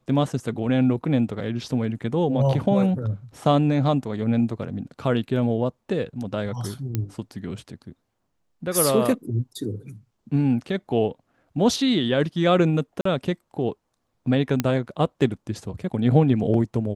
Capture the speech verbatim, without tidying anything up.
で、マスターしたらごねん、ろくねんとかいる人もいるけど、まあ、基あ、はい本はい。さんねんはんとかよねんとかでみんなカリキュラム終わって、もう大あ、学そう。卒業していく。だから、それ結構面白いね。うん、結構、もしやる気があるんだったら、結構、アメリカの大学合ってるって人は結構日本にも多いと思